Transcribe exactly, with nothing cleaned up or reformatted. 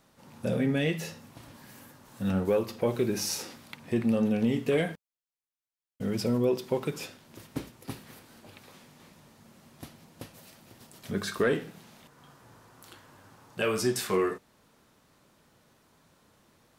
that we made, and our welt pocket is hidden underneath there. There is our welt pocket. Looks great. That was it for